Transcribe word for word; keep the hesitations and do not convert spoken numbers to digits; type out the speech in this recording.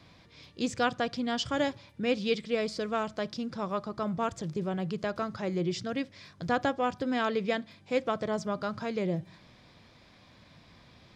Իսկ արտաքին աշխարհը մեր երկրի այսօրվա արտաքին քաղաքական բարձր դիվանագիտական քայլերի շնորհիվ դատապարտում է Ալիևյան հետպատերազմական քայլերը։